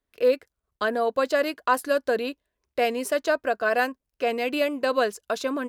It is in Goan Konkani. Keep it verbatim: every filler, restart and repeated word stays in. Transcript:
एक अनौपचारीक आसलो तरी टेनिसाच्या प्रकारांत कॅनॅडियन डबल्स अशें म्हण्टात.